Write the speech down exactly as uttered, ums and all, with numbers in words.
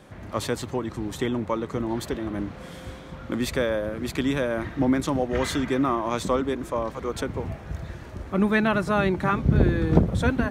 og satse på, at de kunne stjæle nogle bolde og køre nogle omstillinger, men, men vi, skal, vi skal lige have momentum over vores side igen og, og have stolpe ind, for, for det var tæt på. Og nu vender der så en kamp øh, på søndag